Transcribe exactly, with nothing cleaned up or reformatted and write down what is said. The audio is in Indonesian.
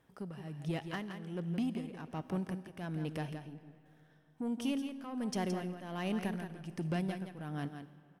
kebahagiaan yang lebih dari apapun ketika menikahi. Mungkin kau mencari wanita lain karena begitu banyak kekurangan.